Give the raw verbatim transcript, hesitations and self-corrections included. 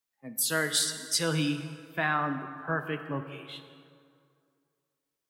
and searched until he found the perfect location.